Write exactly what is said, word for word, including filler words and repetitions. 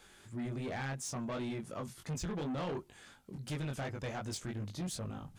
really add somebody of, of considerable note, given the fact that they have this freedom to do so now.